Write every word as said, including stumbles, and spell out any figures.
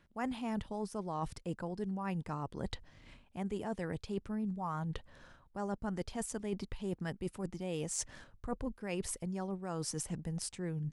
One hand holds aloft a golden wine goblet, and the other a tapering wand, while upon the tessellated pavement before the dais, purple grapes and yellow roses have been strewn.